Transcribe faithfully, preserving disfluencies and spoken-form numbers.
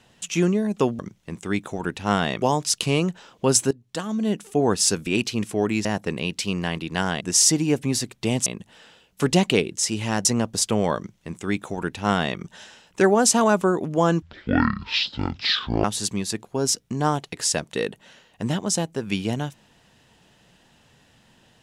Junior the in three-quarter time. Waltz King was the dominant force of the eighteen forties death in eighteen ninety-nine, the City of Music dancing. For decades, he had Sing Up a Storm in three-quarter time. There was, however, one place that Strauss's music was not accepted, and that was at the Vienna